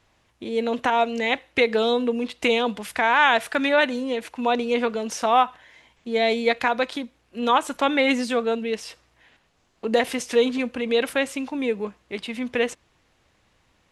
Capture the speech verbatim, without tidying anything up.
E não tá, né, pegando muito tempo. Fica, ah, fica meia horinha, fica uma horinha jogando só. E aí acaba que, nossa, eu tô há meses jogando isso. O Death Stranding, o primeiro foi assim comigo. Eu tive impressão.